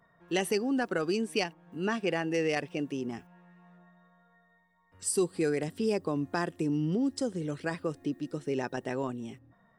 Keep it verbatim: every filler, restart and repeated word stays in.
la segunda provincia más grande de Argentina. Su geografía comparte muchos de los rasgos típicos de la Patagonia.